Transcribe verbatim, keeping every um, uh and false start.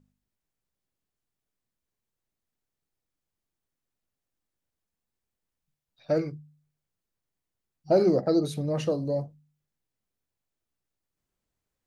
حلو. حلو حلو، بسم الله ما شاء الله.